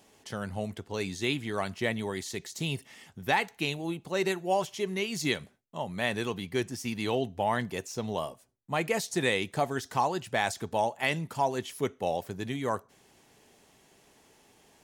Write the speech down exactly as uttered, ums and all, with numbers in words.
turn home to play Xavier on January sixteenth. That game will be played at Walsh Gymnasium. Oh man, it'll be good to see the old barn get some love. My guest today covers college basketball and college football for the New York